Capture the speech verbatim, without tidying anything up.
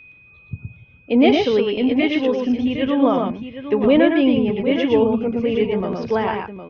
Initially, individuals competed alone, the winner being the individual who completed the most laps.